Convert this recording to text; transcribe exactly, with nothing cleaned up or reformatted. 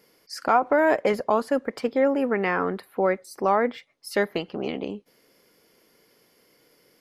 Scarborough is also particularly renowned for its large surfing community.